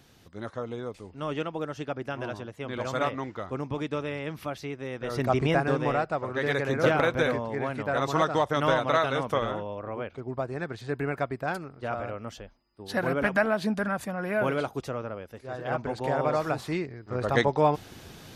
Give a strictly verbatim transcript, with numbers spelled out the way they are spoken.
Lo tenías que haber leído tú. No, yo no, porque no soy capitán no, de la selección. Ni pero, lo serás hombre, nunca. Con un poquito de énfasis, de, de sentimiento. De Morata, ¿por qué quieres que interprete? Ya, bueno, que no es una actuación no, teatral no, esto, pero, ¿eh? Robert. ¿Qué culpa tiene? Pero si es el primer capitán. Ya, o sea, pero no sé. Tú, se respetan la, las internacionalidades. Vuelve a escuchar otra vez. Es que, ya, ya, pero poco... es que Álvaro habla así. Entonces tampoco vamos...